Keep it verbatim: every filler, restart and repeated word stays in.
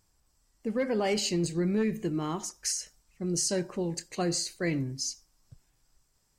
The revelations remove the masks from the so-called close friends.